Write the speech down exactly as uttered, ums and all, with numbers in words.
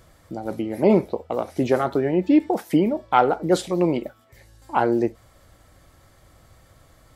dall'abbigliamento all'artigianato di ogni tipo fino alla gastronomia, alle